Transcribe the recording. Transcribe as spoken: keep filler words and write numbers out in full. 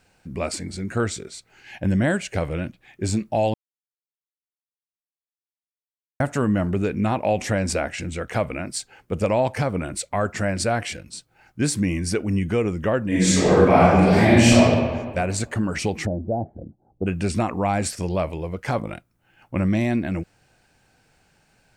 blessings and curses. And the marriage covenant is an all. You have to remember that not all transactions are covenants, but that all covenants are transactions. This means that when you go to the gardening store buy a hand shovel, that is a commercial transaction, but it does not rise to the level of a covenant. When a man and a